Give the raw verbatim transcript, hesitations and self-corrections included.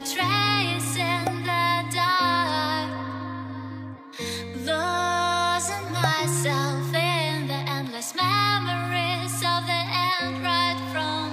Trace in the dark, losing myself in the endless memories of the end right from